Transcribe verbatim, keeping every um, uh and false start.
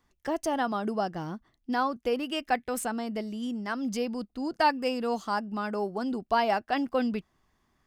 ಲೆಕ್ಕಾಚಾರ ಮಾಡುವಾಗ ನಾವ್ ತೆರಿಗೆ ಕಟ್ಟೋ ಸಮಯದಲ್ಲಿ ನಮ್ ಜೇಬು ತೂತಾಗ್ದೇ ಇರೋ ಹಾಗ್ ಮಾಡೋ ಒಂದ್ ಉಪಾಯ ಕಂಡ್ಕೊಂಡ್ಬಿಟ್ವಿ!